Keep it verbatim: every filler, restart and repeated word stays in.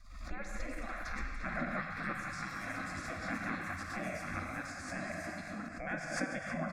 Mississippi Court.